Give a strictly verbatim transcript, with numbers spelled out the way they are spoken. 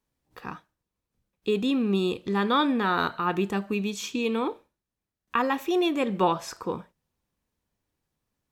E dimmi, la nonna abita qui vicino? Alla fine del bosco.